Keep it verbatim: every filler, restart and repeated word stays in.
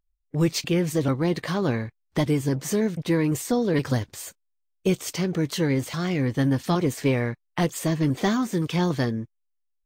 which gives it a red color that is observed during solar eclipse. Its temperature is higher than the photosphere, at seven thousand Kelvin.